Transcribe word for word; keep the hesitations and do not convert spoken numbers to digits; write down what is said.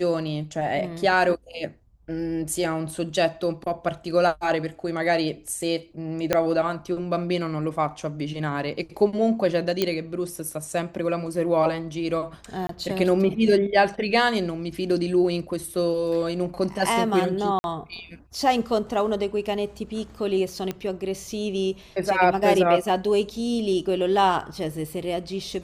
cioè è Mm. chiaro che mh, sia un soggetto un po' particolare, per cui magari se mh, mi trovo davanti a un bambino non lo faccio avvicinare. E comunque c'è da dire che Bruce sta sempre con la museruola in giro, Eh, perché non mi certo. fido degli altri cani e non mi fido di lui in questo, in un contesto Eh, in cui ma non ci no, sono. c'è incontra uno di quei canetti piccoli che sono i più aggressivi, cioè che Esatto, magari esatto. pesa due chili, quello là, cioè se, se reagisce